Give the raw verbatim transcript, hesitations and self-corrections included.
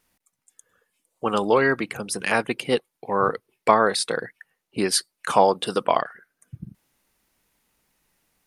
When a lawyer becomes an advocate or barrister, he is called to the bar.